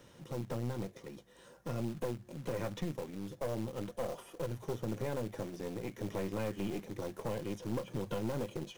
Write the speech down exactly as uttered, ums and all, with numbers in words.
play dynamically. Um, they they have two volumes, on and off, and of course when the piano comes in, it can play loudly, it can play quietly. It's a much more dynamic instrument.